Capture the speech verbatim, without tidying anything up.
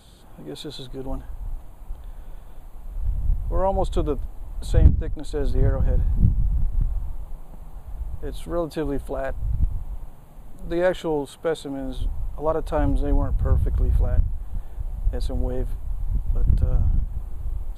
I guess this is a good one. We're almost to the same thickness as the arrowhead. It's relatively flat. The actual specimens, a lot of times they weren't perfectly flat. Had some wave, but uh,